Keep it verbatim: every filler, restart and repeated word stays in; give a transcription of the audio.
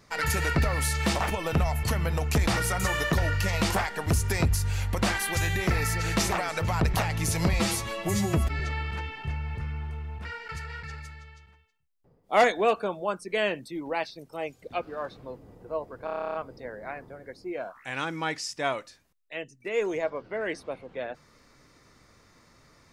To the thirst of pulling off criminal capers. I know the cocaine crackery stinks, but that's what it is. Surrounded by the khakis and mints, we move. All right, welcome once again to Ratchet and Clank Up Your Arsenal Developer Commentary. I am Tony Garcia. And I'm Mike Stout. And today we have a very special guest.